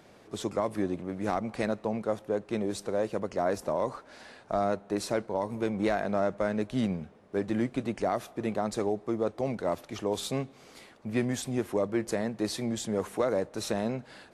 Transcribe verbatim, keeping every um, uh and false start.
so glaubwürdig. Wir haben kein Atomkraftwerk in Österreich, aber klar ist auch, äh, deshalb brauchen wir mehr erneuerbare Energien, weil die Lücke, die klafft, wird in ganz Europa über Atomkraft geschlossen. Und wir müssen hier Vorbild sein, deswegen müssen wir auch Vorreiter sein,